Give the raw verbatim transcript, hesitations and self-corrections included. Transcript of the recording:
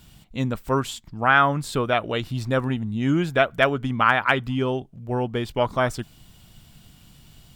in the first round, so that way he's never even used. That that would be my ideal World Baseball Classic.